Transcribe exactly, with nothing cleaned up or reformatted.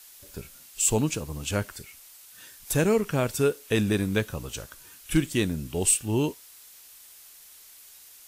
sonuç alınacaktır. Terör kartı ellerinde kalacak. Türkiye'nin dostluğu